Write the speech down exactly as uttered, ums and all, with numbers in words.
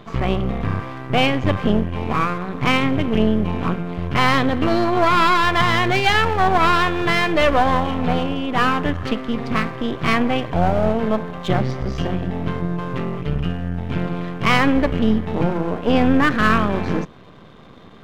sleigh. There's a pink one and a green one and a blue one and a yellow one, and they're all made out of ticky-tacky and they all look just the same. And the people in the houses